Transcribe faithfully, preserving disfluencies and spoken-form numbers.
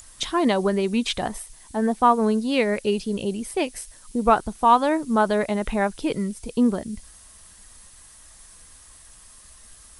China when they reached us, and the following year, eighteen eighty-six, we brought the father, mother, and a pair of kittens to England.